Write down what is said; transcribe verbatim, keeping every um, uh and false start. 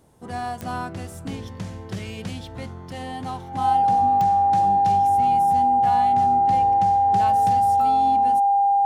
Oder sag es nicht, dreh dich bitte nochmal um und ich seh's in deinem Blick, lass es